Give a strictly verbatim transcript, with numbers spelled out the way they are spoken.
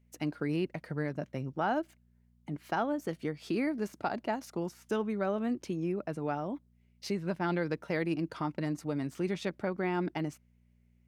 and create a career that they love. And fellas, if you're here, this podcast will still be relevant to you as well. She's the founder of the Clarity and Confidence Women's Leadership Program and is